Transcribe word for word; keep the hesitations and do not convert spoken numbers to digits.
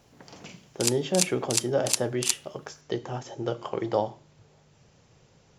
the nation should consider establishing a data centre corridor